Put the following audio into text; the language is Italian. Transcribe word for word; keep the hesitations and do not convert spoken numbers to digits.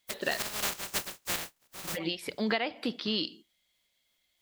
tre. Bellissimo. Ungaretti chi?